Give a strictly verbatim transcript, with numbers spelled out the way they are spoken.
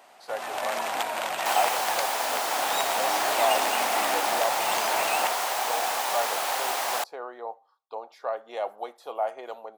Don't try, yeah, wait till I hit them when